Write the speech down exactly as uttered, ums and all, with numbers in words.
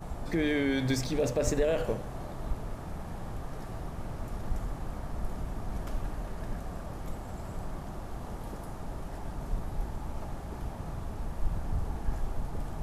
que de ce qui va se passer derrière, quoi.